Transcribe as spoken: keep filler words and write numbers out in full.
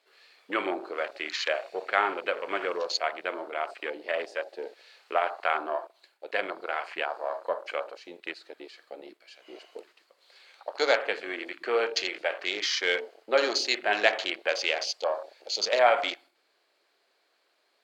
nyomonkövetése okán a magyarországi demográfiai helyzet láttán a, a demográfiával kapcsolatos intézkedések, a népesedéspolitika. A következő évi költségvetés nagyon szépen leképezi ezt, a, ezt az elvi